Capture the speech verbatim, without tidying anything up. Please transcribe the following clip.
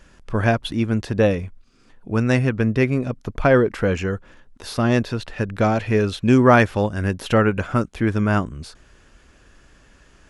perhaps even today. When they had been digging up the pirate treasure, the scientist had got his new rifle and had started to hunt through the mountains.